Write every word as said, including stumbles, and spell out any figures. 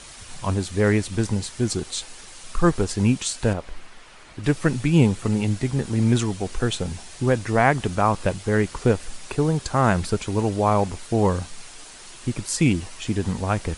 on his various business visits, purpose in each step, a different being from the indignantly miserable person who had dragged about that very cliff, killing time such a little while before. He could see she didn't like it.